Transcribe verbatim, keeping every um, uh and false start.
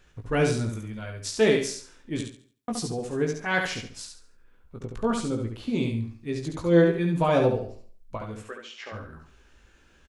The President of the United States is responsible for his actions, but the person of the king is declared inviolable by the French Charter.